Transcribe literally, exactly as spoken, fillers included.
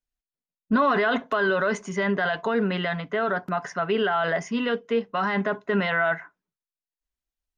Noor jalgpallur ostis endale kolm miljonit eurot maksva villa alles hiljuti, vahendab The Mirror.